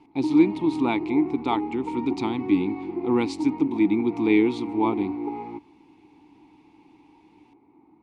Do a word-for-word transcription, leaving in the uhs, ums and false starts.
As lint was lacking, the doctor, for the time being, arrested the bleeding with layers of wadding.